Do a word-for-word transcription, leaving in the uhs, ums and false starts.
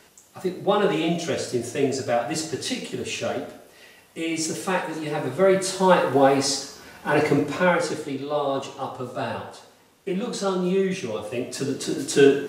I think one of the interesting things about this particular shape is the fact that you have a very tight waist and a comparatively large upper bout. It looks unusual, I think, to, the, to, to